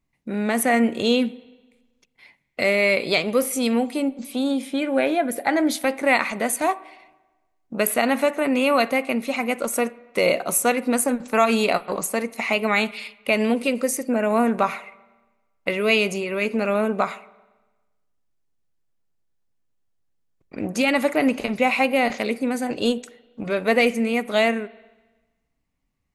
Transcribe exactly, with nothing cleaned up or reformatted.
مثلا ايه؟ آه يعني بصي، ممكن في في رواية بس انا مش فاكرة احداثها. بس انا فاكره ان هي وقتها كان في حاجات اثرت اثرت مثلا في رايي او اثرت في حاجه معينه. كان ممكن قصه ما رواه البحر. الروايه دي روايه ما رواه البحر. دي انا فاكره ان كان فيها حاجه خلتني مثلا ايه، ب- بدات ان هي تغير.